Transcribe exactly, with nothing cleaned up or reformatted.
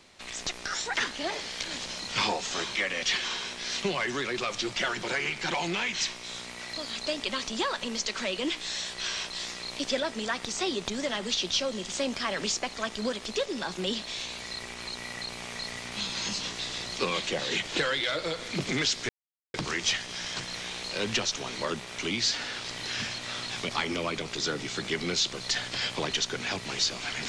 Mister Craggan? Oh, forget it. Oh, I really loved you, Carrie, but I ain't got all night. Well, I thank you not to yell at me, Mister Craggan. If you love me like you say you do, then I wish you'd show me the same kind of respect like you would if you didn't love me. Oh, Carrie. Carrie, uh, uh, Miss Pitterbridge, uh, just one word, please. I mean, I know I don't deserve your forgiveness, but, well, I just couldn't help myself. I mean,